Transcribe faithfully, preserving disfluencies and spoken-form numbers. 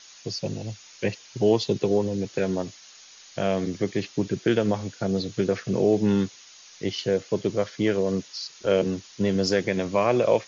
Das ist ja eine recht große Drohne, mit der man ähm, wirklich gute Bilder machen kann, also Bilder von oben. Ich äh, fotografiere und ähm, nehme sehr gerne Wale auf.